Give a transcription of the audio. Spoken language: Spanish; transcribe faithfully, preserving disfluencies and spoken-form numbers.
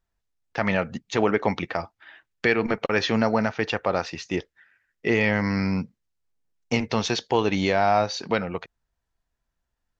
caminar se vuelve complicado. Pero me pareció una buena fecha para asistir. Em, entonces podrías, bueno, lo que